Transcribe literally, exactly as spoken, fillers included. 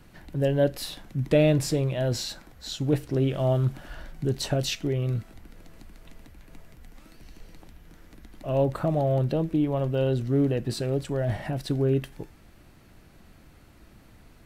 and they're not dancing as swiftly on the touchscreen. Oh, come on, don't be one of those rude episodes where I have to wait for